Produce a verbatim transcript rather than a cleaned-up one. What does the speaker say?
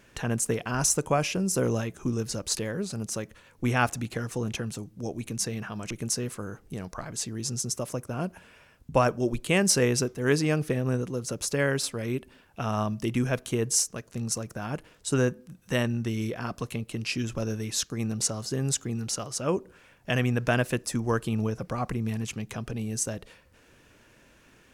tenants, they ask the questions. They're like, who lives upstairs? And it's like, we have to be careful in terms of what we can say and how much we can say for, you know, privacy reasons and stuff like that. But what we can say is that there is a young family that lives upstairs, right? Um, they do have kids, like things like that, so that then the applicant can choose whether they screen themselves in, screen themselves out. And I mean, the benefit to working with a property management company is that